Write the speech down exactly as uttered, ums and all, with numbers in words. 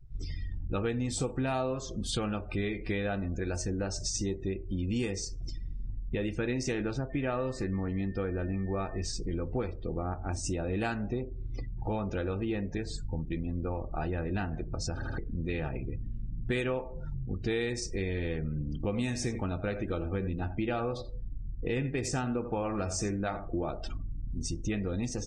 Los bending soplados son los que quedan entre las celdas siete y diez. Y a diferencia de los aspirados, el movimiento de la lengua es el opuesto, va hacia adelante contra los dientes, comprimiendo ahí adelante, pasaje de aire. Pero ustedes eh, comiencen con la práctica de los bending aspirados, empezando por la celda cuatro, insistiendo en esa